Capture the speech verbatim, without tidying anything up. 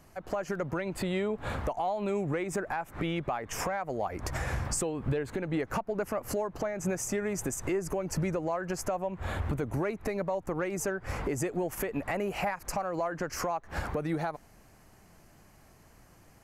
My pleasure to bring to you the all-new RZR F B by Travelite. So there's going to be a couple different floor plans in this series. This is going to be the largest of them, but the great thing about the RZR is it will fit in any half ton or larger truck, whether you have